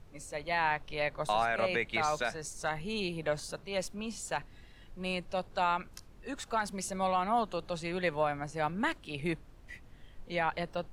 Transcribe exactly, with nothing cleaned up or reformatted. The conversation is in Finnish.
missä jääkiekossa, skeittauksessa, hiihdossa, ties missä. Niin tota, yksi kans, missä me ollaan oltu tosi ylivoimaisia, on mäkihyppy. Ja, ja tot,